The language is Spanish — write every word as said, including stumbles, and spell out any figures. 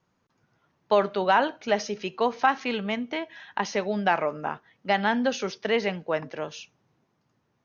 Portugal clasificó fácilmente a segunda ronda, ganando sus tres encuentros.